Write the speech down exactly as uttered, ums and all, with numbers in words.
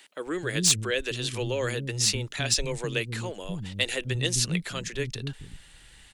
A rumor had spread that his volor had been seen passing over Lake Como and had been instantly contradicted.